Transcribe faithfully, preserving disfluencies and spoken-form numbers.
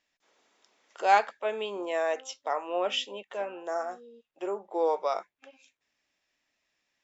как поменять помощника на другого